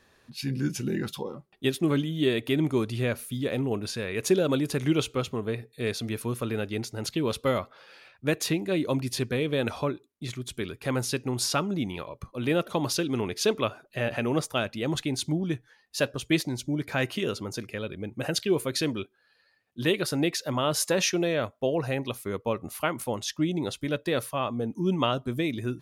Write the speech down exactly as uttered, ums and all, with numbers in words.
sin lid til Lakers, tror jeg. Jens, nu har lige uh, gennemgået de her fire anden runde serier. Jeg tillader mig lige at tage et lytterspørgsmål ved, uh, som vi har fået fra Lennart Jensen. Han skriver og spørger, hvad tænker I om de tilbageværende hold i slutspillet? Kan man sætte nogle sammenligninger op? Og Lennart kommer selv med nogle eksempler. Uh, han understreger, at de er måske en smule sat på spidsen, en smule karikeret, som man selv kalder det. Men, men han skriver for eksempel, Lakers og Knicks er meget stationære, ballhandler fører bolden frem for en screening og spiller derfra, men uden meget bevægelighed.